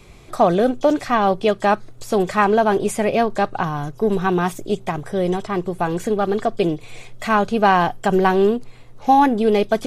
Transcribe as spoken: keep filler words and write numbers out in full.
ขอเริ่มต้นข่าวเกี่ยวกับสงครามระหว่างอิสราเอลกับอ่ากลุ่มฮามาสอีกตามเคยเนาะท่านผู้ฟังซึ่งว่ามันก็เป็นข่าวที่ว่ากําลังฮ้อนอยู่ในปัจจุ